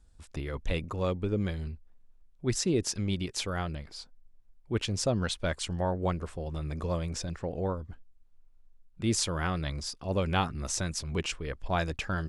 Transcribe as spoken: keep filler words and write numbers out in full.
of the opaque globe of the moon, we see its immediate surroundings, which in some respects are more wonderful than the glowing central orb. These surroundings, although not in the sense in which we apply the term